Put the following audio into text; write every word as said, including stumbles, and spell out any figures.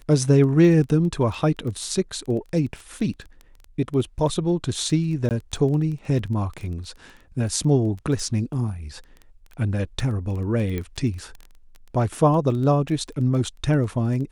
As they reared them to a height of six or eight feet, it was possible to see their tawny head markings, their small glistening eyes, and their terrible array of teeth. By far the largest and most terrifying